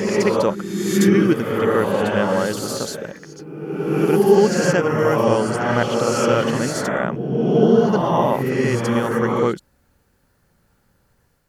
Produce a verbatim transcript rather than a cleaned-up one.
TikTok, two of the fifty profiles we analysed were suspect. But of the forty-seven profiles that matched our search on Instagram, more than half appeared to be offering quotes